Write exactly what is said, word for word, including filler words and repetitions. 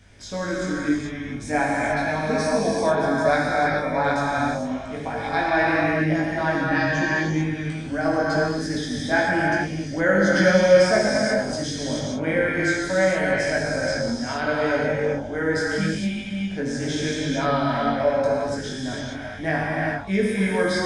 sort of to read exact math. Now this little part is exactly like the last one. If I highlighted the F nine natural moving relative positions, that means where is Joe in the second lesson? Position one. Where is Fran in the second lesson? Not available. Where is Kiki? Position nine. Relative position nine. Now, if we were